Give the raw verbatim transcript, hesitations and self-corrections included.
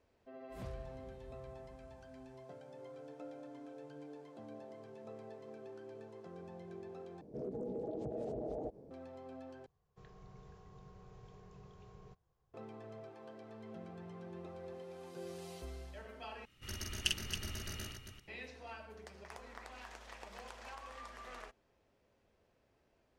Everybody, hands clapping because the more you clap, the more power you can.